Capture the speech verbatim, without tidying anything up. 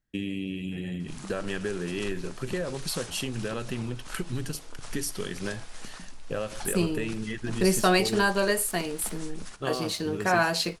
e da minha beleza. Porque uma pessoa tímida, ela tem muito, muitas questões, né? Ela, ela tem Sim, medo de se principalmente expor. na adolescência, né? A gente Nossa, nunca adolescência. acha